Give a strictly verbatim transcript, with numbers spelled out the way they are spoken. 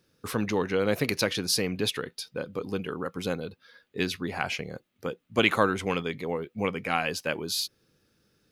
from Georgia, and I think it's actually the same district that but Linder represented, is rehashing it. But Buddy Carter is one of the one of the guys that was